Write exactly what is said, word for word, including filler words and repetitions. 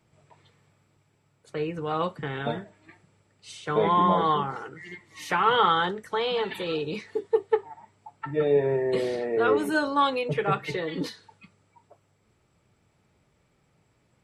Please welcome Sean. Sean Clancy. Yay! That was a long introduction.